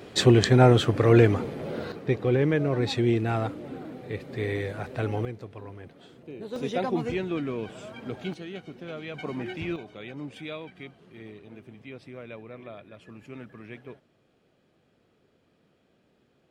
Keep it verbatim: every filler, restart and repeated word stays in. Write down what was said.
Solucionaron su problema. De Coleme no recibí nada, este, hasta el momento por lo menos. ¿Se están cumpliendo de... los, los quince días que usted había prometido, o que había anunciado que eh, en definitiva se iba a elaborar la, la solución del proyecto?